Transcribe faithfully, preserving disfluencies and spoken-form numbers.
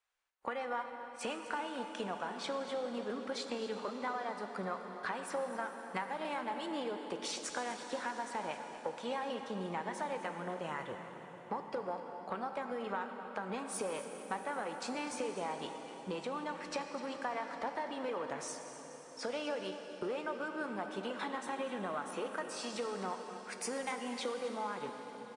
これは旋回域の岩礁上に分布しているホンダワラ属の海藻が流れや波によって基質から引き剥がされ沖合域に流されたものである。もっともこの類は多年生またはいちねん生であり、根状の付着部位から再び芽を出す。それより上の部分が切り離されるのは生活史上の普通な現象でもある。